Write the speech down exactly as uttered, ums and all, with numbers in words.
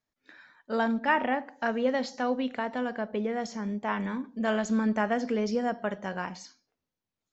L'encàrrec havia d'estar ubicat a la capella de Santa Anna de l'esmentada església de Pertegàs.